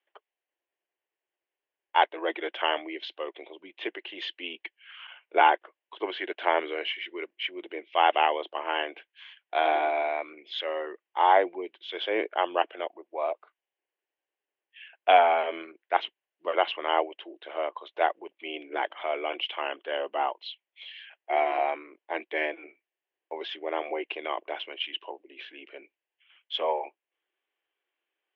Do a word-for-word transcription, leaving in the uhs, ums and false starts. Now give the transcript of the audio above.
at the regular time we have spoken, because we typically speak like, because obviously the time zone, she, she would have she would have been five hours behind. Um, so I would so say I'm wrapping up with work. Um, that's well, that's when I would talk to her, because that would mean like her lunchtime thereabouts. Um, and then obviously when I'm waking up, that's when she's probably sleeping. So